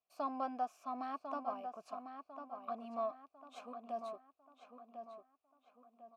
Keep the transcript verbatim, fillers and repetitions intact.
सम्बन्ध समाप्त भएको छ अनि म छुट्दछु छुट्दछु छुट्दछु